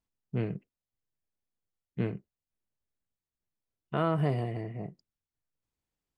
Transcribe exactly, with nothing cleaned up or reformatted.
うん、うん。ああ、はいはいはいはい。